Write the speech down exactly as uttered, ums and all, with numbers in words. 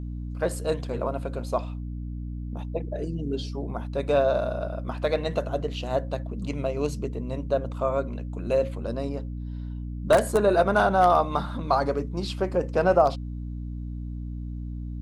press entry لو انا فاكر صح. محتاجة انجلش، ومحتاجة محتاجة ان انت تعدل شهادتك وتجيب ما يثبت ان انت متخرج من الكلية الفلانية. بس للأمانة انا ما ما عجبتنيش فكرة كندا عشان